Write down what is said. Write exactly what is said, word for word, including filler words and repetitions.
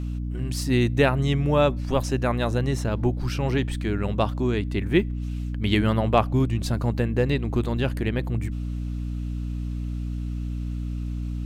ces derniers mois, voire ces dernières années, ça a beaucoup changé puisque l'embargo a été levé. Mais il y a eu un embargo d'une cinquantaine d'années, donc autant dire que les mecs ont dû